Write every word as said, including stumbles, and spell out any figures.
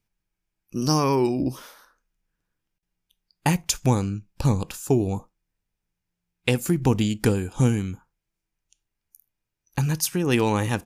No. Act one, Part four. Everybody go home. And that's really all I have